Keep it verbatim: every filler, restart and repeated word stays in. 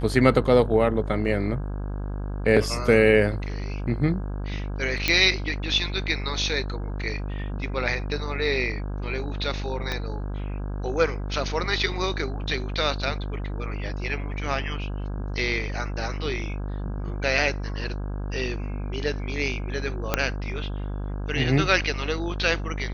pues sí me ha tocado jugarlo también, ¿no? Este, Ah, ok. ujú, Pero es que yo, yo siento que no sé, como que tipo a la gente no le, no le gusta Fortnite o, o bueno, o sea, Fortnite sí es un juego que gusta y gusta bastante porque bueno, ya tiene muchos años eh, andando y nunca deja de tener eh, miles, miles y miles de jugadores activos. Pero yo siento ujú. que al que no le gusta es porque